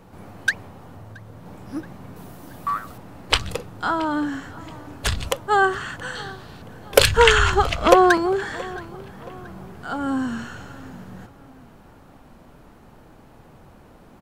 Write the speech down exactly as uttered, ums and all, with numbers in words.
Ah. Ah. Oh. Ah.